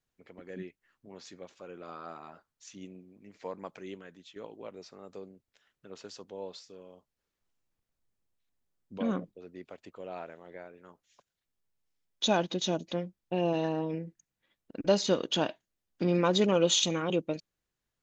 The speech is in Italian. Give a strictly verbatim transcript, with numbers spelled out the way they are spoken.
che magari uno si va a fare la... si informa prima e dici, oh guarda, sono andato nello stesso posto, boh, Ah, qualcosa di particolare magari, no? certo, certo. Eh, adesso, cioè, mi immagino lo scenario, penso